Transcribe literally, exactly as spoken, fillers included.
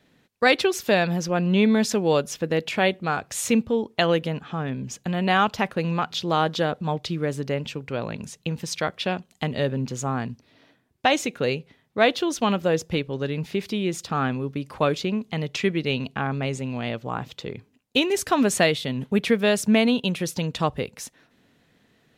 Rachel's firm has won numerous awards for their trademark simple, elegant homes and are now tackling much larger multi-residential dwellings, infrastructure and urban design. Basically, Rachel's one of those people that in fifty years' time we'll be quoting and attributing our amazing way of life to. In this conversation, we traverse many interesting topics,